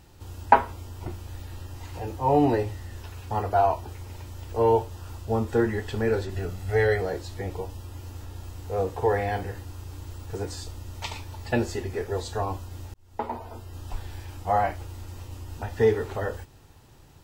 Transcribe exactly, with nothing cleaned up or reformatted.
And only on about, oh, one third of your tomatoes you do a very light sprinkle of coriander, because it's a tendency to get real strong. Alright, my favorite part.